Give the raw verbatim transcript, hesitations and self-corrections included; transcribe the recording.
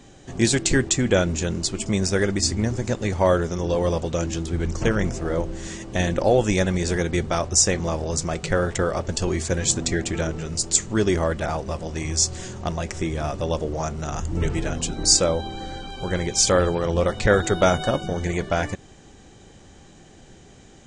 These are Tier two dungeons, which means they're going to be significantly harder than the lower level dungeons we've been clearing through, and all of the enemies are going to be about the same level as my character up until we finish the Tier two dungeons. It's really hard to outlevel these, unlike the, uh, the level one uh, newbie dungeons. So we're going to get started, we're going to load our character back up, and we're going to get back